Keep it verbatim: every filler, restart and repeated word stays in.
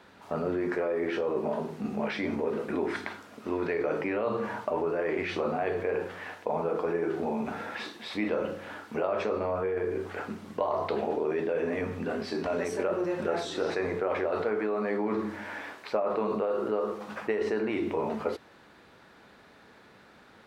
Und natürlich kriege ich schon Maschinen, die Luft, Luft dekatieren, aber da ist išla najprej, pa onda kad je svidar vraćao na ove blatom, da, ne, da, se, da, ne, da, da se ne praši, ali to je bilo nego statom da, za deset lipa.